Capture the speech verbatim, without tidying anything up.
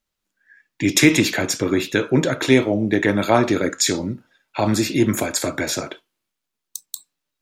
Die Tätigkeitsberichte und Erklärungen der Generaldirektionen haben sich ebenfalls verbessert.